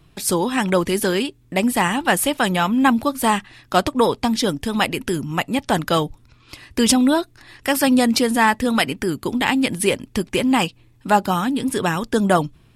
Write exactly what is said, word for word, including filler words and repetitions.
số hàng đầu thế giới đánh giá và xếp vào nhóm năm quốc gia có tốc độ tăng trưởng thương mại điện tử mạnh nhất toàn cầu. Từ trong nước, các doanh nhân chuyên gia thương mại điện tử cũng đã nhận diện thực tiễn này và có những dự báo tương đồng.